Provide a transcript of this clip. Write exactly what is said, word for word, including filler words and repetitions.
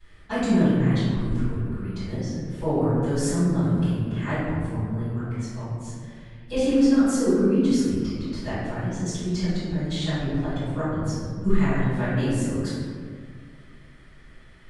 I do not imagine Gunther would agree to this, for, though some love of gaming had been formerly among his faults, yet he was not so egregiously addicted to that vice as to be tempted by the shabby plight of Robinson, who had, if I may so express